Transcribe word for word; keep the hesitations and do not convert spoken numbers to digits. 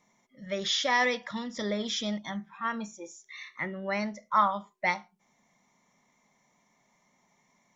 They shouted consolation and promises and went off back